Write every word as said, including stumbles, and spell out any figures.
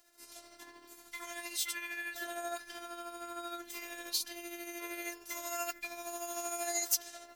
Praise to the holiest in the heights,